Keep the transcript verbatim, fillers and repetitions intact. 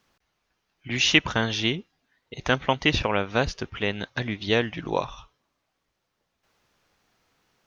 Luché-Pringé est implanté sur la vaste plaine alluviale du Loir.